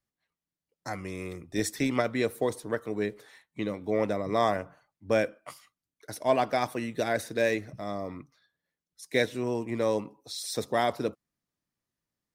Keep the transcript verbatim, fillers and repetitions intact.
I mean, this team might be a force to reckon with, you know, going down the line. But that's all I got for you guys today. Um, schedule, you know, subscribe to the